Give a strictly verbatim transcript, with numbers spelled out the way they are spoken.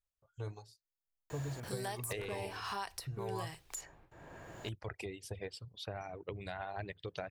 Problemas. Porque siempre hay alguna Let's play Eh, hot no va. roulette. ¿Y por qué dices eso? O sea, una anécdota